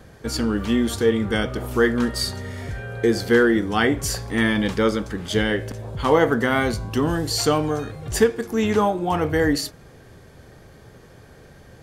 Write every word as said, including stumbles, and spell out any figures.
Some reviews stating that the fragrance is very light and it doesn't project. However, guys, during summer, typically you don't want a very